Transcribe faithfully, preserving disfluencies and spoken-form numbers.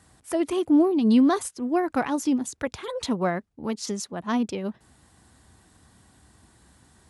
So take warning, you must work or else you must pretend to work, which is what I do.